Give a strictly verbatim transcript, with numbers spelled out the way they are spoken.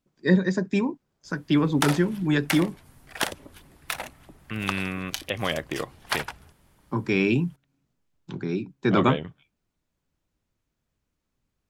¿Es, es activo? ¿Es activo su canción? ¿Muy activo? Mm, es muy activo, sí. Ok, ok. ¿Te toca? Ok.